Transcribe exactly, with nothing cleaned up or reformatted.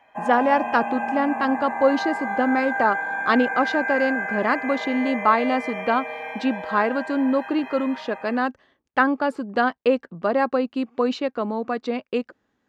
जाल्यार तातूंतल्यान तांकां पयशे सुद्दां मेळटा आनी अशा तरेन घरांत बशिल्लीं बायलां सुद्दां जीं भायर वचून नोकरी करूंक शकनात तांकां सुद्दां एक बऱ्या पैकी पयशे कमोवपाचें एक